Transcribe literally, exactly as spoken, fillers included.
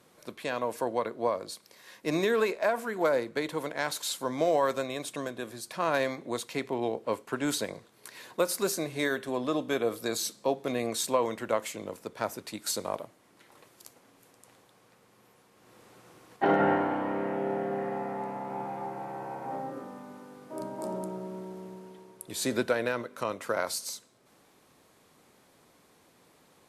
the piano for what it was. In nearly every way, Beethoven asks for more than the instrument of his time was capable of producing. Let's listen here to a little bit of this opening slow introduction of the Pathétique Sonata. You see the dynamic contrasts.